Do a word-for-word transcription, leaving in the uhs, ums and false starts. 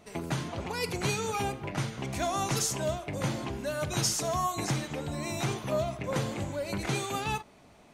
I'm waking you up because of snow. Now the song is getting a little